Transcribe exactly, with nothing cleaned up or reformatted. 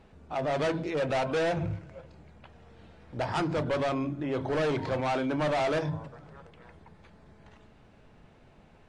adag ee dhaadheer dhaxanta badan iyo kulaylka maalinimada leh